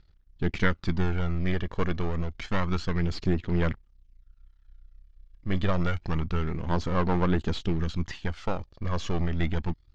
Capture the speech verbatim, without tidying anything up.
Jag kröp till dörren ner i korridoren och kvävdes av mina skrik om hjälp. Min granne öppnade dörren och hans ögon var lika stora som tefat när han såg mig ligga på